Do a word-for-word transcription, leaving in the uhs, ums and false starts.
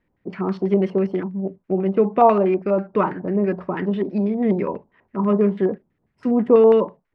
长时间的休息，然后我们就报了一个短的那个团，就是一日游，然后就是苏州